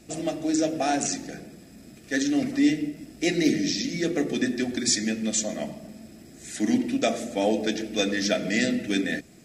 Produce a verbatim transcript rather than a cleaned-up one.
uma coisa básica, que é de não ter energia para poder ter o crescimento nacional, fruto da falta de planejamento energético.